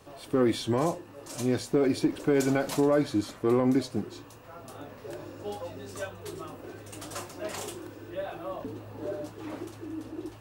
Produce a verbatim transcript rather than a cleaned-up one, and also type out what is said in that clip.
It's very smart, and he has thirty-six pairs of natural races for a long distance.